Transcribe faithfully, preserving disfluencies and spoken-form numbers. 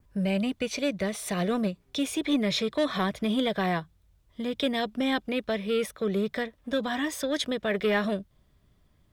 मैंने पिछले दस सालों में किसी भी नशे को हाथ नहीं लगाया, लेकिन अब मैं अपने परहेज़ को लेकर दोबारा सोच में पड़ गया हूँ।